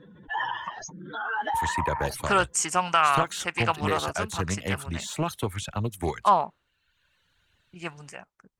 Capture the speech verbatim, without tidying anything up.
Versie daarbij vallen. 그렇지, 정답. Straks komt in deze uitzending een van die slachtoffers aan het woord. 어, 이게 문제야.